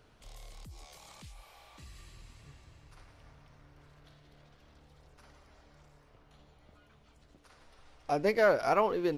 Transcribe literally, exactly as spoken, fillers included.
I think I, I don't even